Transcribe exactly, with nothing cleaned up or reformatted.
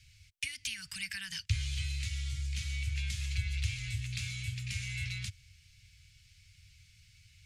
ビューティーはこれからだ。